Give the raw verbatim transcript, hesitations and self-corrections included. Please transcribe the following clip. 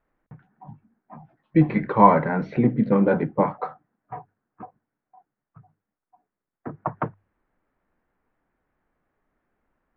Pick a card and slip it under the pack.